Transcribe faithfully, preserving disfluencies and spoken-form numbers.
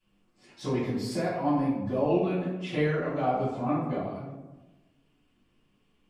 So we can sit on the golden chair of God, the throne of God,